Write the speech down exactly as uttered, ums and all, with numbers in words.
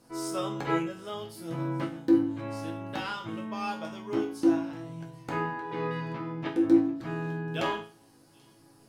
Sunburned and lonesome, sitting down in a bar by the roadside. Don't